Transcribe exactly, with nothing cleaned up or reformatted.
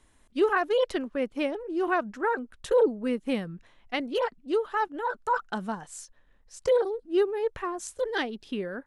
You have eaten with him, you have drunk too with him, and yet you have not thought of us. Still, you may pass the night here.